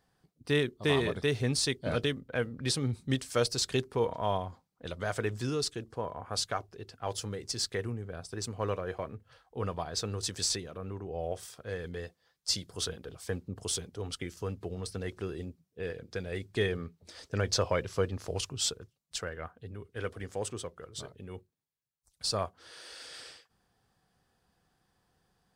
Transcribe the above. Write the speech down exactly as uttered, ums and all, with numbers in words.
Det, det, det. det er hensigten, ja. Og det er ligesom mit første skridt på, at, eller i hvert fald et videre skridt på, at have skabt et automatisk skatteunivers, der ligesom holder dig i hånden undervejs og notificerer dig, nu er du off øh, med ti procent eller femten procent. Du har måske fået en bonus, den er ikke blevet ind, øh, den er ikke, øh, den er ikke taget højde for i din forskudstracker endnu, eller på din forskudsopgørelse ja. endnu. Så